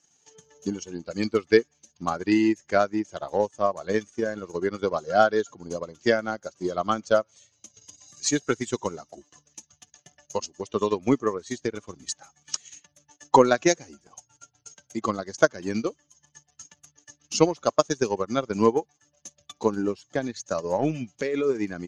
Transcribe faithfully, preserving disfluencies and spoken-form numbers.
y en los ayuntamientos de Madrid, Cádiz, Zaragoza, Valencia, en los gobiernos de Baleares, Comunidad Valenciana, Castilla-La Mancha, si es preciso con la C U P. Por supuesto, todo muy progresista y reformista. Con la que ha caído y con la que está cayendo, somos capaces de gobernar de nuevo con los que han estado a un pelo de dinamitar